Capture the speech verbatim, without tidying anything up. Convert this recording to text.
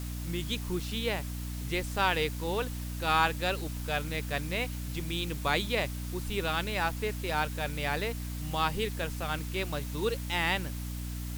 मिगी खुशी ऐ जे साढ़े कोल कारगर उपकरणें कन्नै जमीन बाहियै उस्सी राह्‌ने आस्तै त्यार करने आह्‌ले माहिर करसानके मजदूर हैन।